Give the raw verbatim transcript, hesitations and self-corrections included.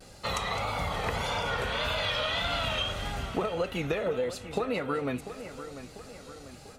Well, looky there, there's plenty of room in